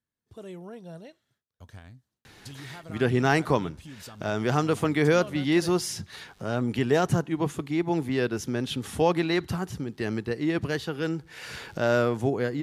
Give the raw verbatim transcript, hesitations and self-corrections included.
wieder hineinkommen. Ähm, wir haben davon gehört, wie Jesus ähm, gelehrt hat über Vergebung, wie er das Menschen vorgelebt hat mit der, mit der Ehebrecherin, äh, wo er ihr